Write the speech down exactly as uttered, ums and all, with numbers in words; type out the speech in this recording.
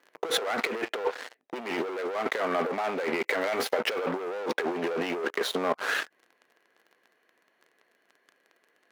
Questo va anche detto, qui mi ricollego anche a una domanda che mi hanno spacciata due volte, quindi la dico perché sennò